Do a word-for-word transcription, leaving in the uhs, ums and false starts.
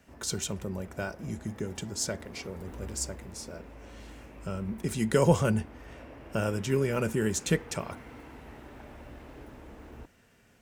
or something like that, you could go to the second show and they played a second set. Um, if you go on uh, the Juliana Theory's TikTok,